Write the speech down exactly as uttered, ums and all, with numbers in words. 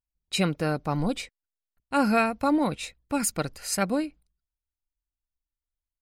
«Чем-то помочь?» «Ага, помочь. Паспорт с собой?»